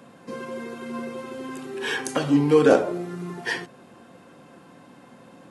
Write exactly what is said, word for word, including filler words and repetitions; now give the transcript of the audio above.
And you know that